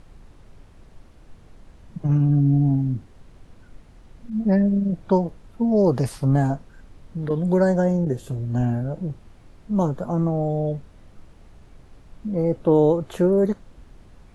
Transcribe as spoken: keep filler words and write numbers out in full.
うーん。えーと、そうですね。どのぐらいがいいんでしょうね。まあ、あの、えーと、中